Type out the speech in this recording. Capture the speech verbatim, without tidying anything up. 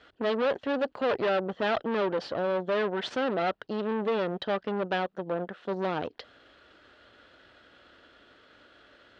They went through the courtyard without notice, although there were some up, even then, talking about the wonderful light.